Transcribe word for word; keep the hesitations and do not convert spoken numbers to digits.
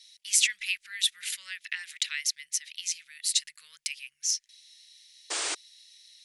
Eastern papers were full of advertisements of easy routes to the gold diggings.